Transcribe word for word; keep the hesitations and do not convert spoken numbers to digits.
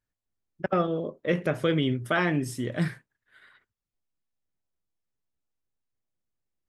No, esta fue mi infancia.